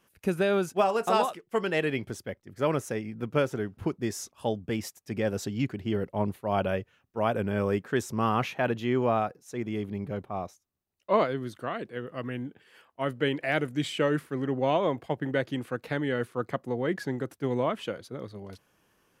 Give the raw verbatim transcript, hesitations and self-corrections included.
Because there was well, let's ask lot... from an editing perspective, because I want to see the person who put this whole beast together so you could hear it on Friday, bright and early. Chris Marsh, how did you uh, see the evening go past? Oh, it was great. I mean, I've been out of this show for a little while. I'm popping back in for a cameo for a couple of weeks and got to do a live show, so that was always